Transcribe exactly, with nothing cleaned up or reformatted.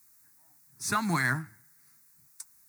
somewhere